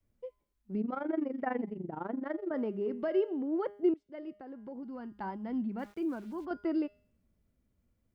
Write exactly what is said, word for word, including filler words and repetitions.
ವಿಮಾನ ನಿಲ್ದಾಣದಿಂದ ನನ್ನ ಮನೆಗೆ ಬರೀ ಮೂವತ್ತು ನಿಮಿಷದಲ್ಲಿ ತಲುಪಬಹುದು ಅಂತ ನಂಗೆ ಇವತ್ತಿನವರೆಗೂ ಗೊತ್ತಿರಲಿಲ್ಲ.